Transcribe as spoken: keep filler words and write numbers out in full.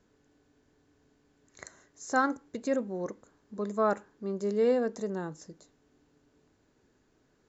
санкт петербург бульвар менделеева тринадцать